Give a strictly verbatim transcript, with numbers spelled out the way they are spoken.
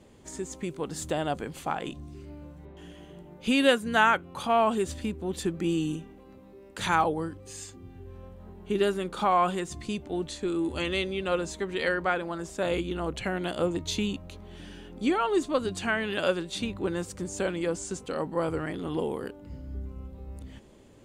his people to stand up and fight. He does not call his people to be cowards. He doesn't call his people to, and then, you know, the scripture, everybody want to say, you know, turn the other cheek. You're only supposed to turn the other cheek when it's concerning your sister or brother in the Lord.